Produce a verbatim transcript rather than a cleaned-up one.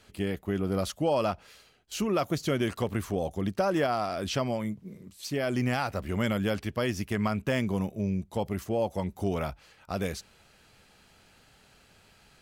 che è quello della scuola. Sulla questione del coprifuoco, l'Italia diciamo si è allineata più o meno agli altri paesi che mantengono un coprifuoco ancora adesso.